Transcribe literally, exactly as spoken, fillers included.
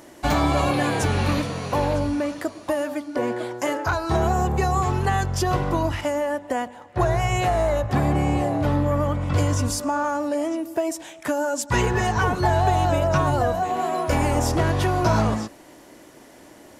Smiling face, cause baby I love, baby I love, it's natural.